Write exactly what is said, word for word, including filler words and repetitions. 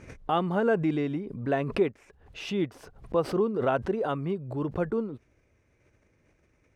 आम्हाला दिलेली blankets sheets पसरून रात्री आम्ही गुरफटून